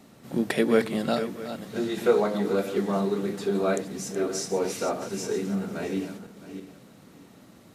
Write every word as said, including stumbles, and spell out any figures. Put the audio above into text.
we'll keep working it up. Have you felt like you've left your run a little bit too late? It's a bit of a slow start to the season and maybe